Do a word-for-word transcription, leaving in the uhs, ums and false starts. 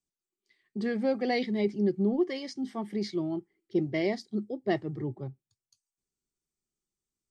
De wurkgelegenheid yn it noardeasten fan Fryslân kin bêst in oppeppe brûke.